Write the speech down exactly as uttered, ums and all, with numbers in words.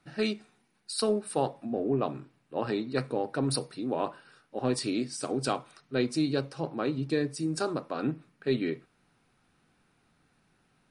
希蘇霍姆林攞起一個金屬片話：我開始搜集嚟自日托米爾嘅戰爭物品，譬如